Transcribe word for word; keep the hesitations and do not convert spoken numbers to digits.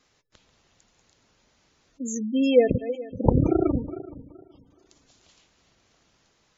сбер